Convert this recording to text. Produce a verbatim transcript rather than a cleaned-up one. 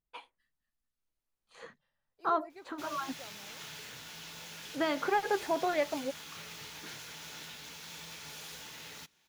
이거 아, 되게 잠깐만. 고난이지 않아요? 네, 그래도 저도 약간 뭐,